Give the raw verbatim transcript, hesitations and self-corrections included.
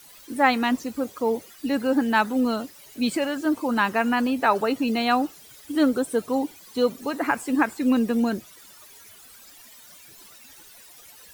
जाय मानसिफोरखौ लोगो होनना बुङो बिसोरो जोंखौ नागारनानै दावबायहैनायाव जों गोसोखौ जोबोद हारसिं हारसिं मोनदोंमोन।